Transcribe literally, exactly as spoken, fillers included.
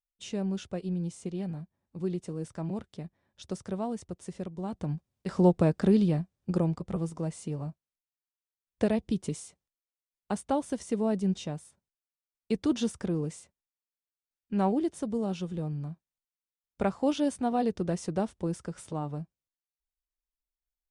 Чья мышь по имени Сирена вылетела из каморки, что скрывалась под циферблатом, и, хлопая крылья, громко провозгласила: «Торопитесь! Остался всего один час!» И тут же скрылась. На улице было оживленно. Прохожие сновали туда-сюда в поисках славы.